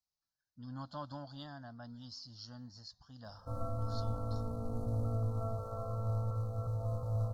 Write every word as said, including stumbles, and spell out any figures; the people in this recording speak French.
Nous n'entendons rien à manier ces jeunes esprits-là, nous autres.